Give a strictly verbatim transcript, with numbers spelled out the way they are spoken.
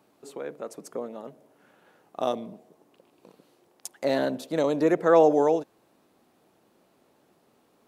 this way, but that's what's going on. Um, and, you know, in data parallel world,